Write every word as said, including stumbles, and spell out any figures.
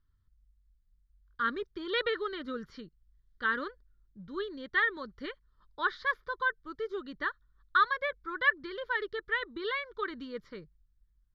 আমি তেলেবেগুনে জ্বলছি, কারণ দুই নেতার মধ্যে অস্বাস্থ্যকর প্রতিযোগিতা আমাদের প্রোডাক্ট ডেলিভারিকে প্রায় বেলাইন করে দিয়েছে।